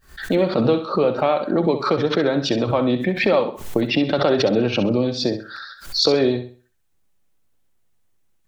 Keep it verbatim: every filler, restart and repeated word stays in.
因为很多课它如果课时非常紧的话，你必须要回听它到底讲的是什么东西，所以